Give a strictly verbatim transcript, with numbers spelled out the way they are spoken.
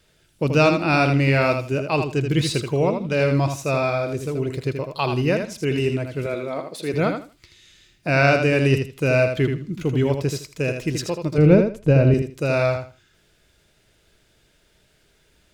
Och den är med alltid brysselkål. Det är massa lite olika typer av alger, spirulina, chlorella och så vidare. Det är lite probiotiskt tillskott naturligt. Det är lite